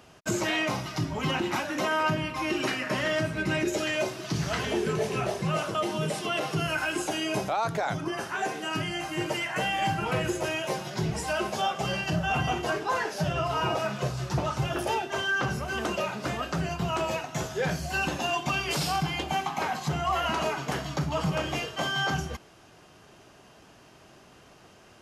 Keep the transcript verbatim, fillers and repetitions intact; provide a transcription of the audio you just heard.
ها كان